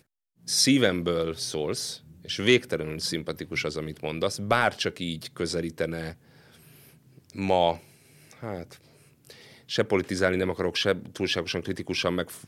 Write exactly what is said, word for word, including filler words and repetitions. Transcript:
szívemből szólsz, és végtelenül szimpatikus az, amit mondasz, bárcsak így közelítene ma, hát se politizálni nem akarok, se túlságosan kritikusan, meg